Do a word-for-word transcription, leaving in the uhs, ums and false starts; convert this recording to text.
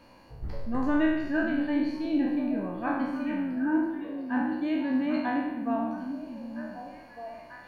Dans un même épisode, il réussit une figure ravissante, un pied mené à l'épouvante.